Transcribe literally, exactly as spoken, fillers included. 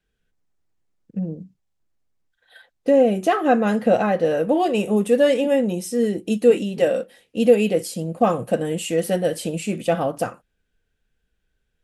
嗯。对，这样还蛮可爱的。不过你，我觉得，因为你是一对一的、一对一的情况，可能学生的情绪比较好掌